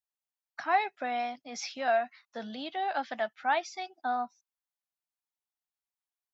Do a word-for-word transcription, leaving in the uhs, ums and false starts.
Kyrebrain is here the leader of an uprising of